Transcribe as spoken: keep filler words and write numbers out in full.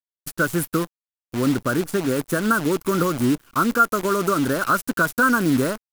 ಶಿಸ್ತು. ಒಂದು ಪರೀಕ್ಷೆಗೆ ಚೆನ್ನಾಗಿ ಓದ್ಕೊಂಡು ಹೋಗಿ ಅಂಕ ತಗೊಳ್ಳೋದು ಅಂದ್ರೆ ಅಷ್ಟು ಕಷ್ಟನಾ ನಿಂಗೆ?